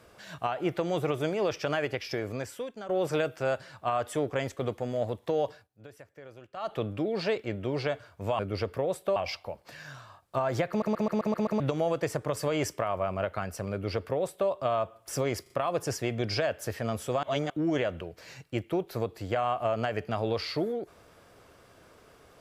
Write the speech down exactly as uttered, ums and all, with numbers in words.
А, і тому зрозуміло, що навіть якщо і внесуть на розгляд а, цю українську допомогу, то досягти результату дуже і дуже важко, дуже просто важко. Як домовитися про свої справи американцям не дуже просто. Свої справи – це свій бюджет, це фінансування уряду. І тут от я навіть наголошу,